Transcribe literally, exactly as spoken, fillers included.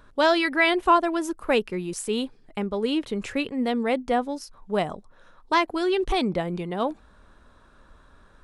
Well, your grandfather was a Quaker, you see, and believed in treating them red devils well, like William Penn done, you know.